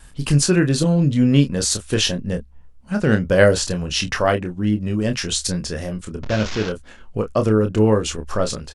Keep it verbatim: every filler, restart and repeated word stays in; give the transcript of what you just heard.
He considered his own uniqueness sufficient, and it rather embarrassed him when she tried to read new interests into him for the benefit of what other adorers were present.